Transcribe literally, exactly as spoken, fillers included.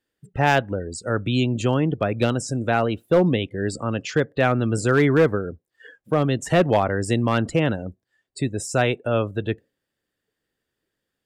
Paddlers are being joined by Gunnison Valley filmmakers on a trip down the Missouri River from its headwaters in Montana to the site of the De-